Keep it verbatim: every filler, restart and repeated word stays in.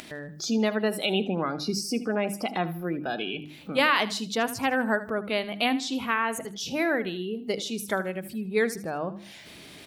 She never does anything wrong. She's super nice to everybody. Yeah, and she just had her heart broken, and she has a charity that she started a few years ago